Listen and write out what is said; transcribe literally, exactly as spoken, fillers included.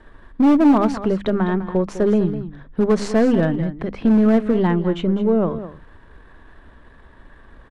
Near the mosque lived a man called Salim, who was so learned that he knew every language in the world.